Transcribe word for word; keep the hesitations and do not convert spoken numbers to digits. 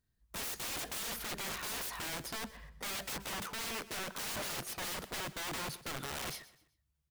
Für die Haushalte der Agenturen im Arbeitsmarkt- und Bildungsbereich.